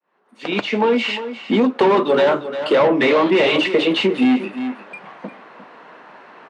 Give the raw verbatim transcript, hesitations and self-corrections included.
vítimas e o todo, né? Que é o meio ambiente que a gente vive.